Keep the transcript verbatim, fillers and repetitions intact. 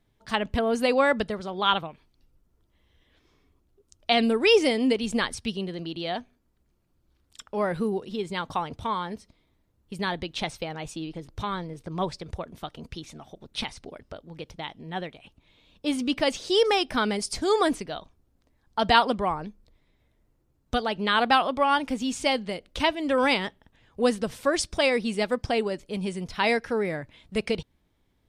what kind of pillows they were, but there was a lot of them. And the reason that he's not speaking to the media, or who he is now calling pawns, he's not a big chess fan, I see, because the pawn is the most important fucking piece in the whole chessboard, but we'll get to that another day, is because he made comments two months ago about LeBron, but like not about LeBron, because he said that Kevin Durant was the first player he's ever played with in his entire career that could